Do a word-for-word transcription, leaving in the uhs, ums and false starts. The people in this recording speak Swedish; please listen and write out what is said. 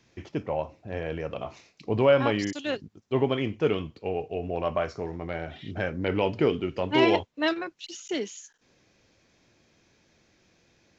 riktigt bra eh, ledarna. Och då är man ju, då går man inte runt och, och målar bajskorv med, med, med bladguld, utan nej, då... Nej, men precis.